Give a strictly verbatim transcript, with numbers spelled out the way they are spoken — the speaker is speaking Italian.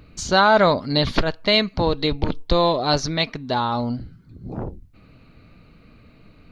Cesaro nel frattempo debuttò a SmackDown.